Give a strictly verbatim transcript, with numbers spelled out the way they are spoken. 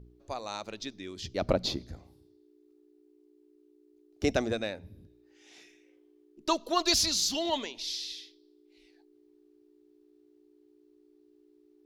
a palavra de Deus e a praticam. Quem está me entendendo? Então, quando esses homens